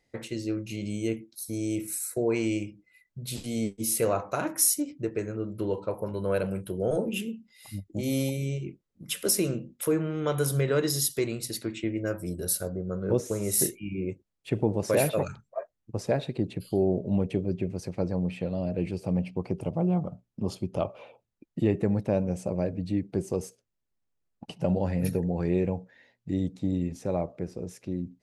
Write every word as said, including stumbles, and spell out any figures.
eu diria que foi de, sei lá, táxi, dependendo do local quando não era muito longe. E, tipo assim, foi uma das melhores experiências que eu tive na vida, sabe, mano? Eu Você, conheci. tipo, você Pode acha, falar. você acha que, tipo, o motivo de você fazer um mochilão era justamente porque trabalhava no hospital? E aí tem muita nessa vibe de pessoas que estão morrendo ou morreram e que, sei lá, pessoas que